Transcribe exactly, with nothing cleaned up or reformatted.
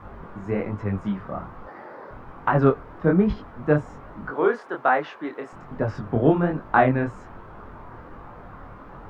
sehr intensiv war. Also für mich das größte Beispiel ist das Brummen eines